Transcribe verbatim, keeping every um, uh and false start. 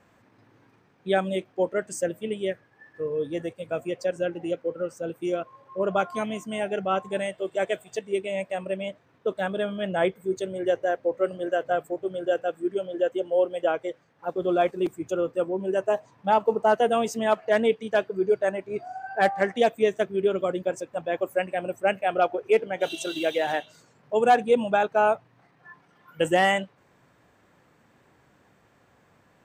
ये हमने एक पोर्ट्रेट सेल्फ़ी ली है, तो ये देखें काफ़ी अच्छा रिज़ल्ट दिया पोर्ट्रेट सेल्फ़ी का। और बाकी हम इसमें अगर बात करें तो क्या क्या फ़ीचर दिए गए हैं कैमरे में, तो कैमरे में नाइट फीचर मिल जाता है, पोर्ट्रेट मिल जाता है, फ़ोटो मिल जाता है, वीडियो मिल जाती है, मोर में जाके आपको जो लाइटली फीचर होते हैं वो मिल जाता है। मैं आपको बताता जाऊँ, इसमें आप टेन एटी तक video ten eighty eight thirty F P S तक वीडियो रिकॉर्डिंग कर सकते हैं। बैक और फ्रंट कैमरा फ्रंट कैमरा आपको एट मेगा पिक्सल दिया गया है। ओवरऑल ये मोबाइल का डिज़ाइन